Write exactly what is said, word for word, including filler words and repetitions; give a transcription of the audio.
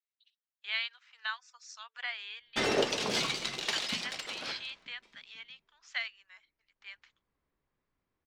E aí no final só sobra ele. Também é triste e tenta. E ele consegue, né? Ele tenta